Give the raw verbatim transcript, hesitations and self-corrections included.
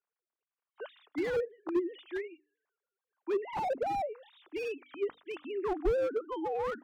Here's ministry. With Haggai speaks, he is speaking the word of the Lord